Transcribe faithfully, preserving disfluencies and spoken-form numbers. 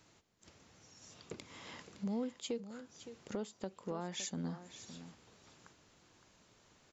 мультик простоквашино